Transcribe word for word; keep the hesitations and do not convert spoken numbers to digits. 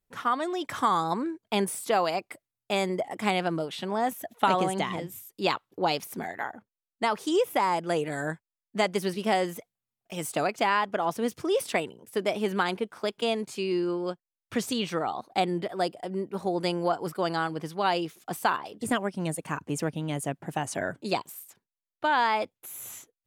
commonly calm and stoic and kind of emotionless following like his, his yeah, wife's murder. Now, he said later that this was because his stoic dad, but also his police training, so that his mind could click into procedural and like holding what was going on with his wife aside. He's not working as a cop. He's working as a professor. Yes. But